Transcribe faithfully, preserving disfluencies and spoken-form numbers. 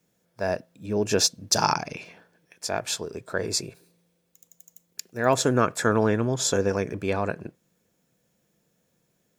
that you'll just die. It's absolutely crazy. They're also nocturnal animals, so they like to be out at